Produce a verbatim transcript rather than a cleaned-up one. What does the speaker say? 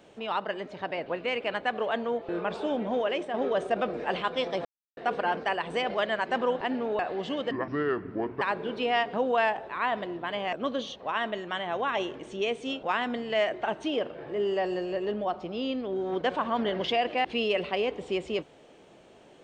عبر الانتخابات، ولذلك نعتبر أنه المرسوم هو ليس هو السبب الحقيقي في الطفرة نتاع الأحزاب، وأنا نعتبره أنه وجود الأحزاب وتعددها هو عامل معناها نضج وعامل معناها وعي سياسي وعامل تأطير للمواطنين ودفعهم للمشاركة في الحياة السياسية.